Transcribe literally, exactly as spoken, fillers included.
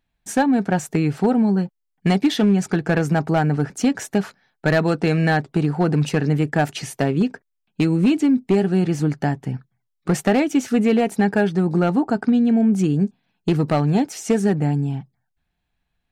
Самые простые формулы, напишем несколько разноплановых текстов, поработаем над переходом черновика в чистовик и увидим первые результаты. Постарайтесь выделять на каждую главу как минимум день и выполнять все задания.